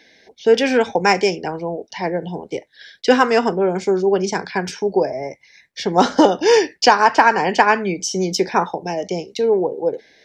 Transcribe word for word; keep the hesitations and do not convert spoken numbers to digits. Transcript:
所以这是侯麦电影当中我不太认同的点。就他们有很多人说，如果你想看出轨什么渣渣男渣女，请你去看侯麦的电影。就是我我